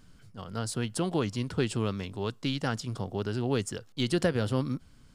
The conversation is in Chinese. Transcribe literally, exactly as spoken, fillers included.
哦，那所以中国已经退出了美国第一大进口国的这个位置，也就代表说